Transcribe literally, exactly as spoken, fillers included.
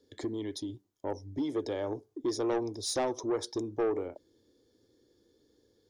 The community of Beaverdale is along the southwestern border.